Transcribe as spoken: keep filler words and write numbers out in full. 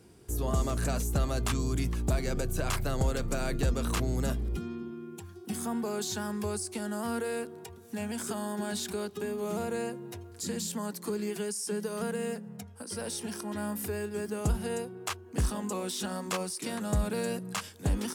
تو همه خستم از دوریت، بگه به تختم آره برگه به خونه. میخوام باشم باز کنارت، نمیخوام اشکات بباره. چشمات کلی قصه داره، ازش میخونم فعل بداهه. میخوام باشم باز کنارت، نمیخوام